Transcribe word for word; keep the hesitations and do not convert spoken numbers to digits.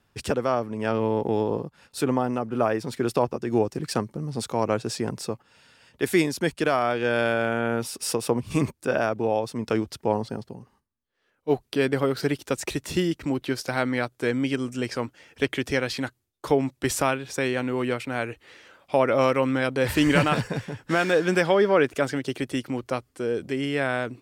lyckade värvningar och, och Suleiman Abdullahi som skulle startat igår till exempel, men som skadade sig sent. Så det finns mycket där eh, så, som inte är bra och som inte har gjorts bra de senaste åren. Och det har ju också riktats kritik mot just det här med att Mild liksom rekryterar sina kompisar, säger jag nu, och gör sån här har öron med fingrarna. men, men det har ju varit ganska mycket kritik mot att det är